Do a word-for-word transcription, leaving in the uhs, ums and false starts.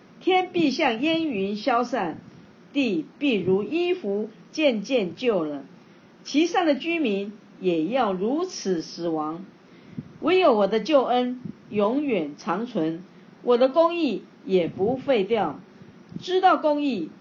天必像烟云消散，地必如衣服渐渐旧了，其上的居民也要如此死亡。唯有我的救恩永远长存，我的公义也不废掉。知道公义